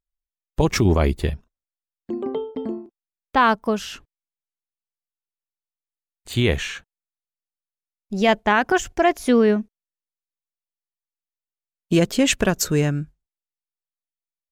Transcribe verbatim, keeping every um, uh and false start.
Počúvajte. Також. Тiež. Я також працюю. Я теж працюєм.